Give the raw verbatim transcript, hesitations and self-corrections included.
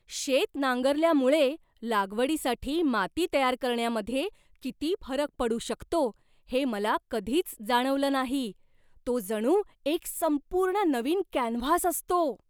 शेत नांगरल्यामुळे लागवडीसाठी माती तयार करण्यामध्ये किती फरक पडू शकतो हे मला कधीच जाणवलं नाही. तो जणू एक संपूर्ण नवीन कॅनव्हास असतो!